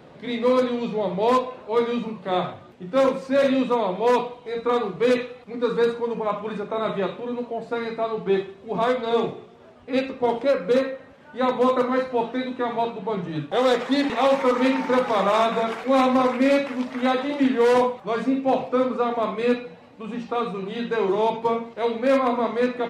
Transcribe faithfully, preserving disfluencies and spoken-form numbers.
Criminoso, ele usa uma moto ou ele usa um carro. Então, se ele usa uma moto, entrar no beco, muitas vezes quando a polícia está na viatura, não consegue entrar no beco. O raio não. Entra qualquer beco e a moto é mais potente do que a moto do bandido. É uma equipe altamente preparada, com armamento do que há de melhor. Nós importamos armamento dos Estados Unidos, da Europa. É o mesmo armamento que a